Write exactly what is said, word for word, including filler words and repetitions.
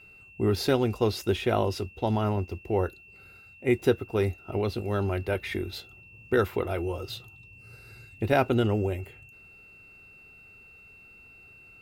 We were sailing close to the shallows of Plum Island to port. Atypically, I wasn't wearing my deck shoes. Barefoot I was. It happened in a wink.